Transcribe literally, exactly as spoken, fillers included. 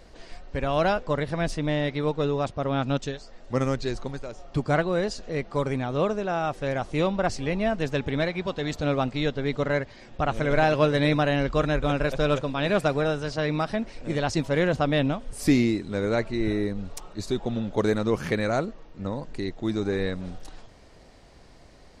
Pero ahora, corrígeme si me equivoco, Edu Gaspar, buenas noches. Buenas noches, ¿cómo estás? Tu cargo es eh, coordinador de la Federación Brasileña. Desde el primer equipo te he visto en el banquillo, te vi correr para celebrar el gol de Neymar en el córner con el resto de los compañeros, ¿te acuerdas de esa imagen? Y de las inferiores también, ¿no? Sí, la verdad que estoy como un coordinador general, ¿no? Que cuido de...